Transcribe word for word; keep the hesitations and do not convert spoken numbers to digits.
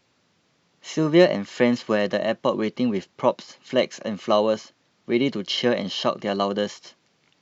Sylvia and friends were at the airport waiting with props flags and flowers ready to cheer and shout their loudest